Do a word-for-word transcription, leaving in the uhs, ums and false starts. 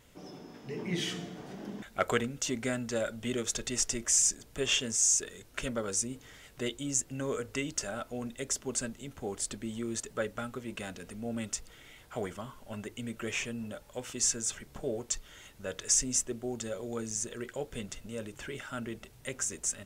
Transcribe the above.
the issue. According to Uganda Bureau of Statistics, Patience Kembabazi, there is no data on exports and imports to be used by Bank of Uganda at the moment. However, on the immigration officer's report that since the border was reopened, nearly three hundred exits and